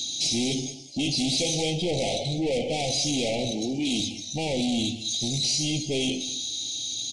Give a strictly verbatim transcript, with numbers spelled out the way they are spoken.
十、及其相关做法，通过大西洋奴隶贸易从西非